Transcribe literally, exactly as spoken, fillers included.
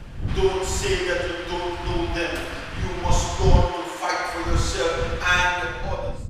Don't say that you don't know them. You must go on to fight for yourself and others.